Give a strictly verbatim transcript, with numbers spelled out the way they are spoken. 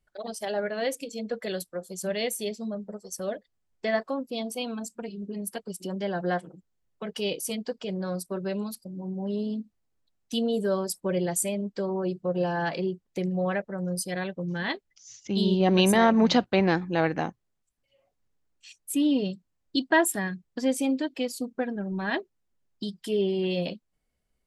¿no? O sea, la verdad es que siento que los profesores, si es un buen profesor, te da confianza y más, por ejemplo, en esta cuestión del hablarlo, porque siento que nos volvemos como muy tímidos por el acento y por la, el temor a pronunciar algo mal. Sí, Y a mí me da pasa, mucha pena, la verdad. sí, y pasa. O sea, siento que es súper normal y que